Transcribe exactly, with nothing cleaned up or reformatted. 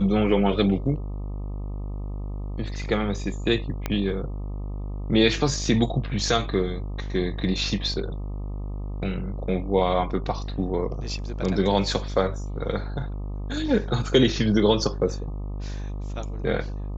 dont j'en mangerai beaucoup, vu que c'est quand même assez sec. Et puis, euh, mais je pense que c'est beaucoup plus sain que, que, que les chips euh, qu'on qu'on voit un peu partout euh, Les chips de dans de patates. grandes surfaces. euh. En tout cas, les chips de grande surface. Ouais. Ça roule. Ouais.